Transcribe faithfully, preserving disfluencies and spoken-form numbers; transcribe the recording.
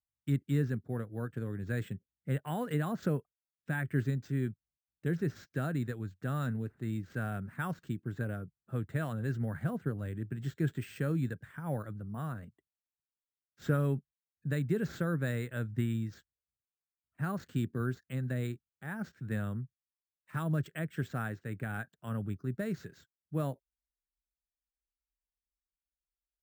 it is important work to the organization. And all it also factors into there's this study that was done with these um, housekeepers at a hotel, and it is more health related, but it just goes to show you the power of the mind. So they did a survey of these housekeepers, and they asked them how much exercise they got on a weekly basis. Well,